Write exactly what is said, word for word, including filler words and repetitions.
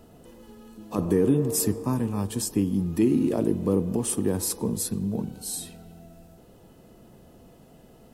aderând, se pare, la aceste idei ale bărbosului ascuns în munți.